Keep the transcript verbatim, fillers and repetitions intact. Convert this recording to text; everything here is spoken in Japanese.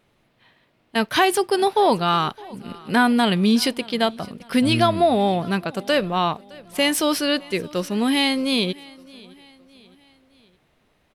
海賊の方がなんなら民主的だったので、国がもうなんか例えば戦争するっていうとその辺に